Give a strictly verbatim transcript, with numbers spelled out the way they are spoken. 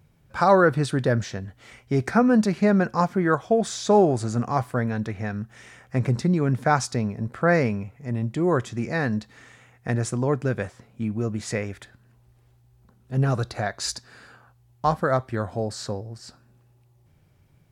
power of his redemption. Yea, come unto him and offer your whole souls as an offering unto him, and continue in fasting and praying, and endure to the end. And as the Lord liveth, ye will be saved. And now the text. Offer up your whole souls.